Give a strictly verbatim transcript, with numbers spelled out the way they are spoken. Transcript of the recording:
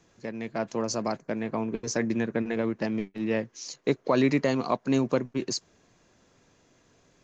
करने का, थोड़ा सा बात करने का, उनके साथ डिनर करने का भी टाइम मिल जाए, एक क्वालिटी टाइम अपने ऊपर भी